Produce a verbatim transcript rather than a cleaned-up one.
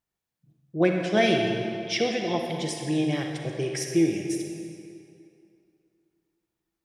When playing, children often just reenact what they experienced.